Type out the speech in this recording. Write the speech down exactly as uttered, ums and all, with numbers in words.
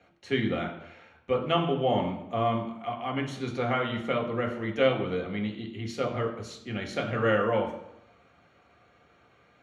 to that. But number one, um, I'm interested as to how you felt the referee dealt with it. I mean, he, he set her, you know, he sent Herrera off.